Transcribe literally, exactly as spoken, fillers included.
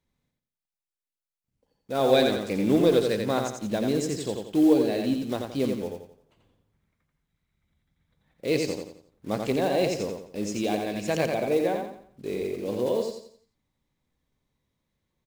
No, bueno, que en números es más, y también se sostuvo en la elite más tiempo. Eso, más que nada eso. En si analizás la carrera de los dos,